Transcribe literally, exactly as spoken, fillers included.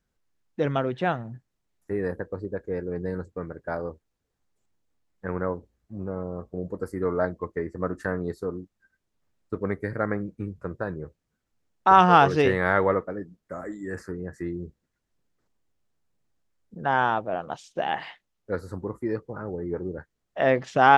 del Maruchan. Sí, de estas cositas que lo venden en los supermercados, en una, una, como un potecito blanco que dice Maruchan y eso supone que es ramen instantáneo. Que solo Ajá, lo echan en sí. agua, lo calienta y eso y así. Nah, pero no sé. Pero esos son puros fideos con agua y verduras. Exacto.